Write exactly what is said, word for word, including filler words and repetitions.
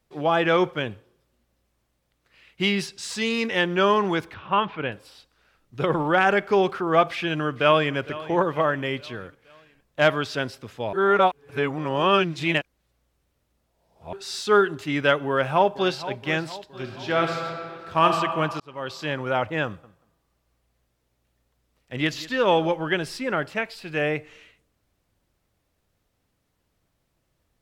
wide open. He's seen and known with confidence the radical corruption and rebellion at the core of our nature ever since the fall. Certainty that we're helpless against the just consequences of our sin without Him. And yet still, what we're going to see in our text today